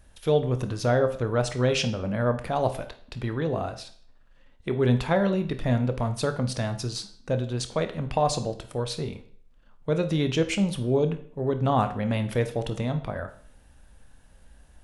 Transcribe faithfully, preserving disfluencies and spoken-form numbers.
filled with the desire for the restoration of an Arab caliphate to be realized. It would entirely depend upon circumstances that it is quite impossible to foresee, whether the Egyptians would or would not remain faithful to the empire.